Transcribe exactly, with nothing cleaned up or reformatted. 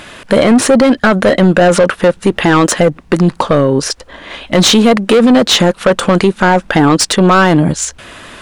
The incident of the embezzled fifty pounds had been closed, and she had given a check for twenty-five pounds to miners.